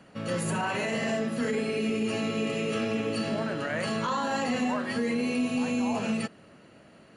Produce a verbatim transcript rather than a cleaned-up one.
Yes, I am free. Morning, Ray. I am Morning. free.